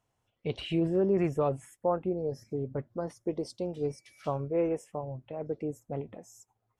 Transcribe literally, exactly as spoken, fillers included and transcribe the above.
It usually resolves spontaneously but must be distinguished from various forms of diabetes mellitus.